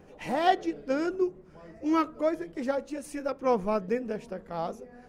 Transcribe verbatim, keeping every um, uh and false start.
reeditando uma coisa que já tinha sido aprovada dentro desta casa,